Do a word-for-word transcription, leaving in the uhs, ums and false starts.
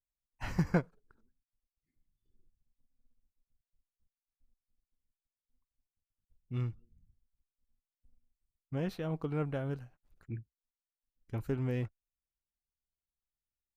مم. ماشي يا عم، كلنا بنعملها. كان كان فيلم ايه؟